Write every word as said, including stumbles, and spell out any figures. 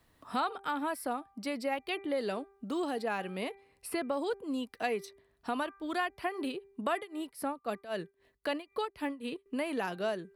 हम अहाँसँ जे जैकेट लेलहुँ दू हजारमे से बहुत नीक अछि, हमर पूरा ठण्डी बड्ड नीकसँ कटल, कनिको ठण्डी नहि लागल।